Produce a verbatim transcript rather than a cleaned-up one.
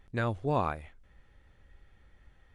Now why?